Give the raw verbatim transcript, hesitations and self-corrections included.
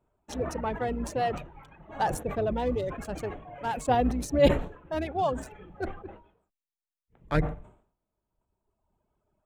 I looked at my friend and said, that's the Philharmonia, because I said, that's Andy Smith, and it was. I